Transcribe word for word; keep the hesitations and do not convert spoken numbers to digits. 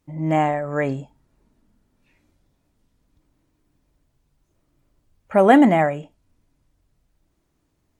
Nary. Preliminary.